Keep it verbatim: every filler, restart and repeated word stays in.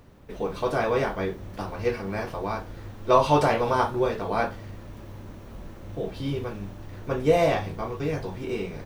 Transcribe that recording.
ผลเข้าใจว่าอยากไปต่างประเทศครั้งแรกแต่ว่าเราเข้าใจมากๆด้วยแต่ว่าโหพี่มันมันแย่เห็นป่ะมันก็แย่ตัวพี่เองอะ